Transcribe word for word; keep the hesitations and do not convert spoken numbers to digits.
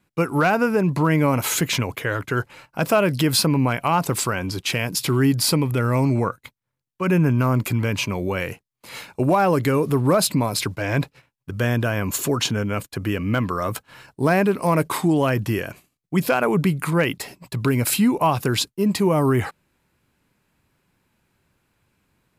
But rather than bring on a fictional character, I thought I'd give some of my author friends a chance to read some of their own work, but in a non-conventional way. A while ago, the Rust Monster Band, the band I am fortunate enough to be a member of, landed on a cool idea. We thought it would be great to bring a few authors into our rehearsal